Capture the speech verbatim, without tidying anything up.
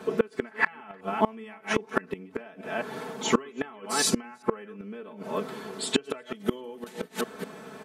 what that's going to have on the actual printing bed. So right now it's smack right in the middle. It's just actually go over to